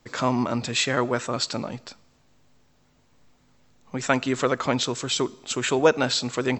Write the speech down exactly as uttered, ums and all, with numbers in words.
to come and to share with us tonight. We thank you for the Council for so- Social Witness and for the